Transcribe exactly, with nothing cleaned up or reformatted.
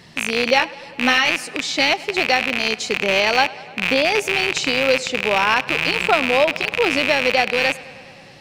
Brasília, mas o chefe de gabinete dela desmentiu este boato, informou que inclusive a vereadora